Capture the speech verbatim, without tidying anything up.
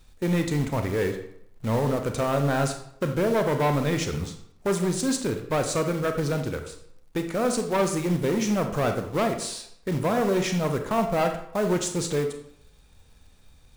In eighteen twenty-eight, known at the time as the Bill of Abominations, was resisted by Southern representatives because it was the invasion of private rights in violation of the compact by which the state